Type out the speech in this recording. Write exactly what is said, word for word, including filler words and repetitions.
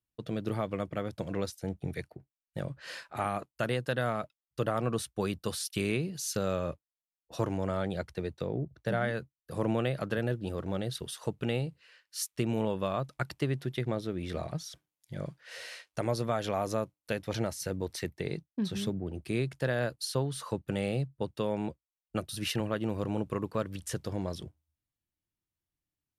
potom je druhá vlna právě v tom adolescentním věku. Jo. A tady je teda to dáno do spojitosti s hormonální aktivitou, která je, hormony, adrenergní hormony jsou schopny stimulovat aktivitu těch mazových žláz. Jo. Ta mazová žláza, to je tvořena sebocyty, mm-hmm. což jsou buňky, které jsou schopny potom na tu zvýšenou hladinu hormonu produkovat více toho mazu.